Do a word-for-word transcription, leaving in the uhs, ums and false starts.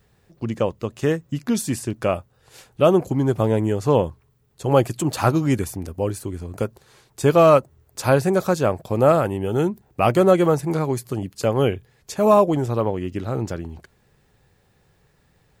우리가 어떻게 이끌 수 있을까라는 고민의 방향이어서 정말 이렇게 좀 자극이 됐습니다. 머릿속에서. 그러니까 제가 잘 생각하지 않거나 아니면은 막연하게만 생각하고 있었던 입장을 체화하고 있는 사람하고 얘기를 하는 자리니까.